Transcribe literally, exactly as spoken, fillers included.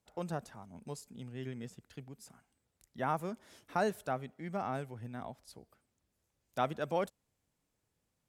untertan und mussten ihm regelmäßig Tribut zahlen. Jahwe half David überall, wohin er auch zog. David erbeutete